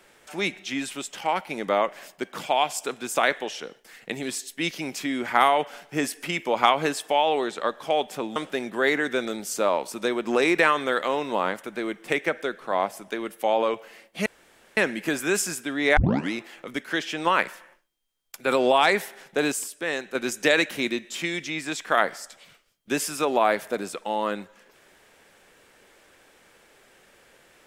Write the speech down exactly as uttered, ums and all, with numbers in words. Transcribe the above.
week, Jesus was talking about the cost of discipleship. And he was speaking to how his people, how his followers are called to something greater than themselves. That they would lay down their own life, that they would take up their cross, that they would follow him. Because this is the reality of the Christian life. That a life that is spent, that is dedicated to Jesus Christ, this is a life that is on